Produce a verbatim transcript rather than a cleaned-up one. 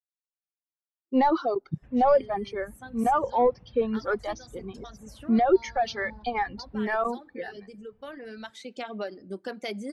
No hope, no adventure, no old kings or destinies, no treasure, and no pyramid. Développant le marché carbone. Donc, comme tu as dit,